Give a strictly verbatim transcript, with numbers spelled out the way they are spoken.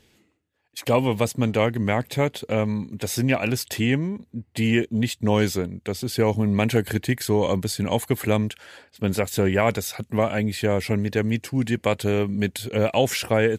Ich glaube, was man da gemerkt hat, ähm, das sind ja alles Themen, die nicht neu sind. Das ist ja auch in mancher Kritik so ein bisschen aufgeflammt, dass man sagt so, ja, das hatten wir eigentlich ja schon mit der MeToo-Debatte, mit äh, Aufschrei et